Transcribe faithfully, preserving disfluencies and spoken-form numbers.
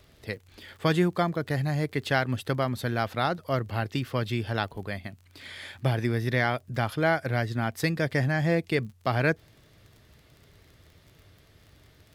थे। फौजी हुकाम का कहना है कि चार मुश्तबा मुसल्लह अफराद और भारतीय फौजी हलाक हो गए हैं। भारतीय वज़ीर दाखिला राजनाथ सिंह का कहना है कि भारत